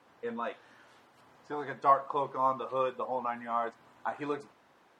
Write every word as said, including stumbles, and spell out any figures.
and like, see like a dark cloak on, the hood, the whole nine yards. Uh, he looks